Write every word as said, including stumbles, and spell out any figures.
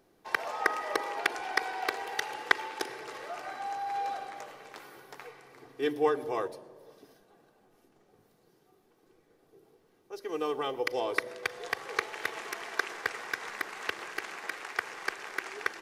The important part. Let's give him another round of applause.